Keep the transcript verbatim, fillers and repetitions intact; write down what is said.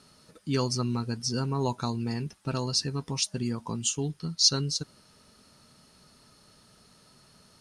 I els emmagatzema localment per a la seva posterior consulta sense cost.